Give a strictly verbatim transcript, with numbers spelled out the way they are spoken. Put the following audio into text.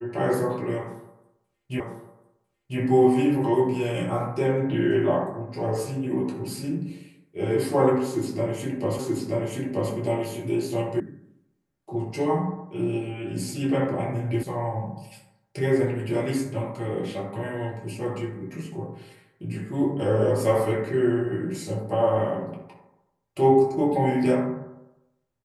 par exemple, du, du beau vivre ou bien en termes de la courtoisie et autres aussi. Euh, il faut aller plus dans le sud parce que c'est dans le sud parce que dans le sud, ils sont un peu courtois. Et ici, même en Inde, ils sont très individualistes, donc euh, chacun pour soi, Dieu pour tous, quoi. Et du coup, euh, ça fait que ils sont pas trop, trop conviviaux.